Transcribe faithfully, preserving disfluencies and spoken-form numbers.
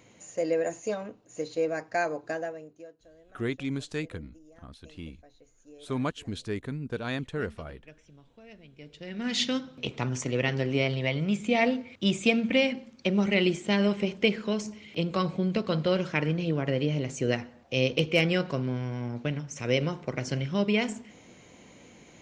celebración se lleva a cabo cada veintiocho de marzo. Greatly mistaken, answered he. So much mistaken that I am terrified. El próximo jueves veintiocho de mayo estamos celebrando el Día del Nivel Inicial y siempre hemos realizado festejos en conjunto con todos los jardines y guarderías de la ciudad. Este año, como bueno, sabemos por razones obvias,